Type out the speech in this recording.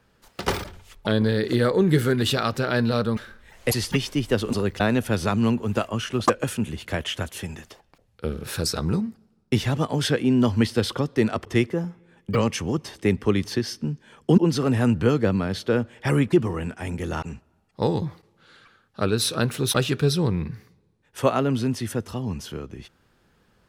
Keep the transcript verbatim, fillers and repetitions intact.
Eine eher ungewöhnliche Art der Einladung. Es ist wichtig, dass unsere kleine Versammlung unter Ausschluss der Öffentlichkeit stattfindet. Äh, Versammlung? Ich habe außer Ihnen noch Mister Scott, den Apotheker, George Wood, den Polizisten und unseren Herrn Bürgermeister Harry Gibberin eingeladen. Oh, alles einflussreiche Personen. Vor allem sind sie vertrauenswürdig.